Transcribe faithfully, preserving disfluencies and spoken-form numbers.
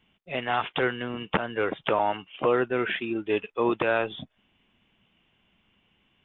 An afternoon thunderstorm further shielded Oda's